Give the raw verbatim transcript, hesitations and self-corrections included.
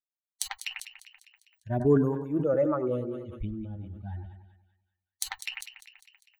Rabolo yudore mang'eny e piny mar Uganda.